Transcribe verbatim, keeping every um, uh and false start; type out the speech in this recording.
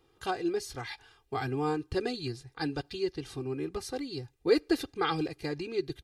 إلقاء المسرح وعنوان تميز عن بقية الفنون البصرية. ويتفق معه الأكاديمي الدكتور